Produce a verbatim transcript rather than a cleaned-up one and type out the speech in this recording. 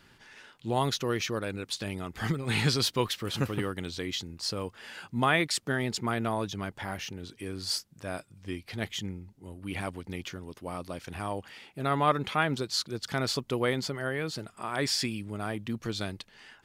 Long story short, I ended up staying on permanently as a spokesperson for the organization. So my experience, my knowledge, and my passion is, is that the connection well, we have with nature and with wildlife, and how in our modern times it's, it's kind of slipped away in some areas. And I see when I do present